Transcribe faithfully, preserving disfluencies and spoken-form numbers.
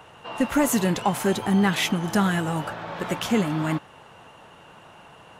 The president offered a national dialogue, but the killing went